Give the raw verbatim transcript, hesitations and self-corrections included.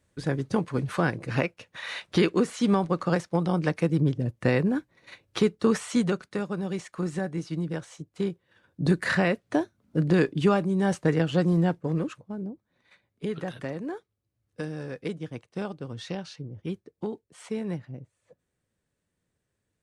Nous invitons pour une fois un grec qui est aussi membre correspondant de l'Académie d'Athènes, qui est aussi docteur honoris causa des universités de Crète, de Ioannina, c'est-à-dire Janina pour nous, je crois, non, et d'Athènes, euh, et directeur de recherche émérite au C N R S.